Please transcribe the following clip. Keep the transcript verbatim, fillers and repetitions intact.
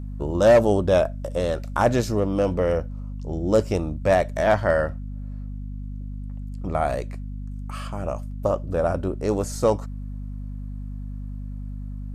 level that, and I just remember looking back at her like, how the fuck did I do? It was so